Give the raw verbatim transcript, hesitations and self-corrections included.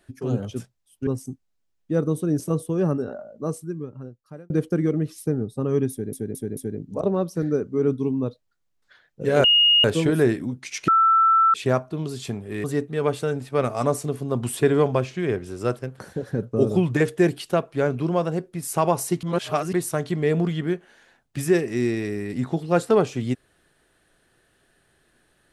Hiç oldukça Evet. sürüyorsun. Bir yerden sonra insan soğuyor hani, nasıl diyeyim mi? Hani kalem defter görmek istemiyor. Sana öyle söyleyeyim, söyleyeyim, söyleyeyim, söyleyeyim. Var mı abi sende böyle durumlar? Ee, Ya Orada mısın? şöyle o küçük şey yaptığımız için e, yetmeye başladan itibaren ana sınıfında bu serüven başlıyor ya bize. Zaten Doğru. okul, defter, kitap yani durmadan hep bir sabah sekiz beş sanki memur gibi bize e, ilkokul kaçta başlıyor?